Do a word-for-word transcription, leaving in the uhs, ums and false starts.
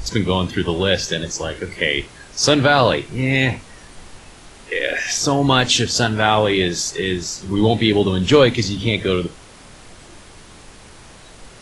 it's been going through the list, and it's like, okay, Sun Valley, yeah, yeah. So much of Sun Valley is is we won't be able to enjoy because you can't go to the